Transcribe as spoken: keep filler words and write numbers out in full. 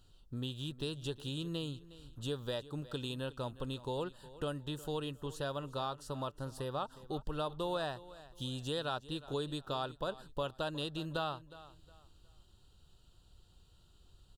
मिगी ते यकीन नेईं जे वैक्यूम क्लीनर कंपनी कोल चौबी इंटू सत्त गाह्क समर्थन सेवा उपलब्ध होऐ की जे रातीं कोई बी काल पर परता नेईं दिंदा।